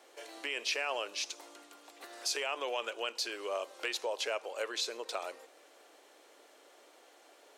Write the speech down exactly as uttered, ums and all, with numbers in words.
being challenged. See, I'm the one that went to uh, Baseball Chapel every single time.